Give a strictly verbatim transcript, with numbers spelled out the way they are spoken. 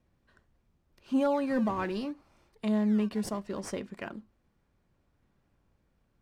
heal your body and make yourself feel safe again.